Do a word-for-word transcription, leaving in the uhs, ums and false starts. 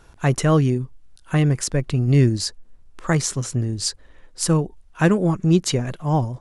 I tell you, I am expecting news, priceless news, so I don't want Mitya at all.